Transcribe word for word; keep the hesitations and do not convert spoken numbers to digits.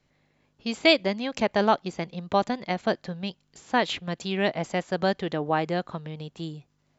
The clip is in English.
he said the new catalogue is an important effort to make such material accessible to the wider community